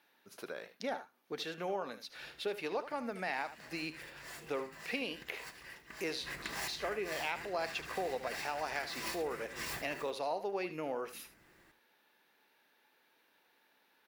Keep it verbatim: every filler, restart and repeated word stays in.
It's today. Yeah, which is New Orleans. So if you look on the map, the the pink is starting at Apalachicola by Tallahassee, Florida, and it goes all the way north